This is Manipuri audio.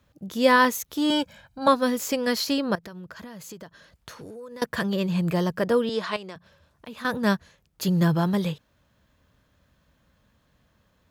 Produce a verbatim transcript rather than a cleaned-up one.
ꯒ꯭ꯌꯥꯁꯀꯤ ꯃꯃꯜꯁꯤꯡ ꯑꯁꯤ ꯃꯇꯝ ꯈꯔ ꯑꯁꯤꯗ ꯊꯨꯅ ꯈꯪꯍꯦꯟ ꯍꯦꯟꯒꯠꯂꯛꯀꯗꯧꯔꯤ ꯍꯥꯏꯅ ꯑꯩꯍꯥꯛꯅ ꯆꯤꯡꯅꯕ ꯑꯃ ꯂꯩ ꯫